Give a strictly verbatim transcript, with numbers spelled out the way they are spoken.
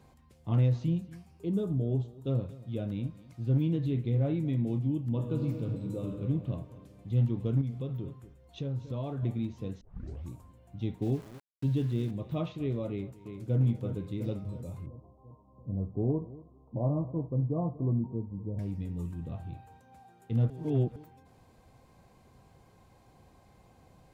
हाणे असीं इन मोस तह यानी ज़मीन जे गहराई में मौजूद मरकज़ी तह जी ॻाल्हि करियूं था, जंहिंजो गर्मी पद छह हज़ार डिग्री सेल्सियस आहे, जेको सिज जे मथाशिरे वारे गर्मी पद जे लॻभॻि आहे। इन कोर ॿारहं सौ पंजाह किलोमीटर जी गहराई में मौजूद आहे। इन कोर